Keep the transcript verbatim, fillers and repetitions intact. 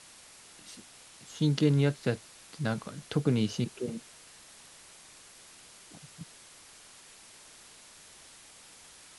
し真剣にやってたやつってなんか、特に真剣に。